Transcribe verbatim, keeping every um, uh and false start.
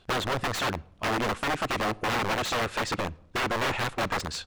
There is one thing certain. I will never fully forgive you or I will never see your face again. You will be right half my business.